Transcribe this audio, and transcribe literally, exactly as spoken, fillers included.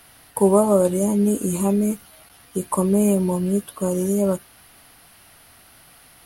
kubabarira ni ihame rikomeye mu myitwarire y'abakristo